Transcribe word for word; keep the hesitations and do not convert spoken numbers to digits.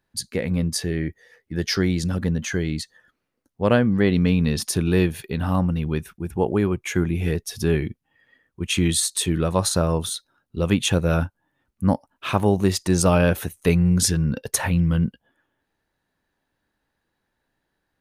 getting into the trees and hugging the trees. What I really mean is to live in harmony with, with what we were truly here to do, which is to love ourselves, love each other, not have all this desire for things and attainment.